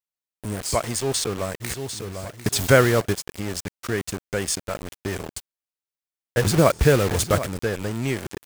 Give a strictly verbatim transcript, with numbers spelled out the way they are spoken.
Yes. But he's also like, he's also like, it's very obvious that he is the creative base of that midfield. It was a bit like Pirlo was back in the day, and they knew that